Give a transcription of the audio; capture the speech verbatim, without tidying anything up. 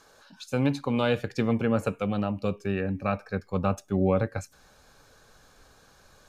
Și să admit cum noi efectiv în prima săptămână am tot intrat, cred că o dată pe oră, ca să